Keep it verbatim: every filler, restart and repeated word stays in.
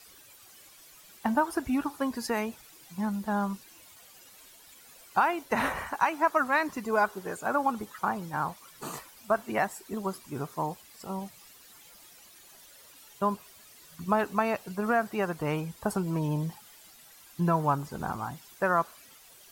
And that was a beautiful thing to say. And um, I, I have a rant to do after this. I don't want to be crying now. But yes, it was beautiful. So don't my my the rant the other day doesn't mean no one's an ally. There are